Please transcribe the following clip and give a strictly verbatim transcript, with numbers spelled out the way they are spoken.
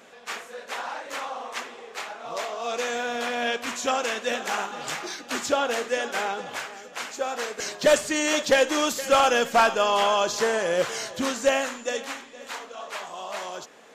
آره بیچاره دلم، بیچاره دلم، بیچاره دلم. کسی که دوست داره فداشه تو زندگی